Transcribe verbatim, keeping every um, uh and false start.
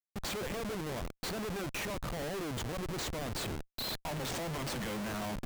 Sir Heaven One, Senator Chuck Hall is one of the sponsors. Almost four months ago now,